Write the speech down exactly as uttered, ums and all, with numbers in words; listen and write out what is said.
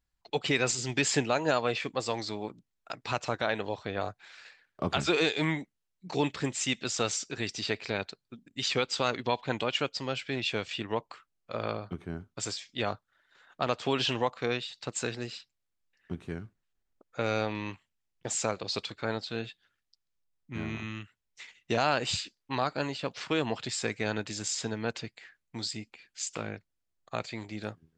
Okay, das ist ein bisschen lange, aber ich würde mal sagen, so ein paar Tage, eine Woche, ja. Okay. Also äh, im Grundprinzip ist das richtig erklärt. Ich höre zwar überhaupt keinen Deutschrap zum Beispiel, ich höre viel Rock. Äh, Okay. was ist, ja, anatolischen Rock höre ich tatsächlich. Okay. Ähm, das ist halt aus der Türkei natürlich. Ja. Mm, ja, ich mag eigentlich, ab früher mochte ich sehr gerne diese Cinematic-Musik-Style-artigen Lieder.